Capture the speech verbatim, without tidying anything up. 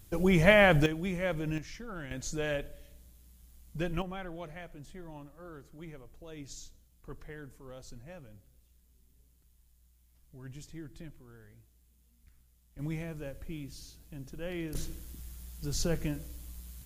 that we have, that we have an assurance that, that no matter what happens here on earth, we have a place prepared for us in heaven. We're just here temporary. And we have that peace. And today is the second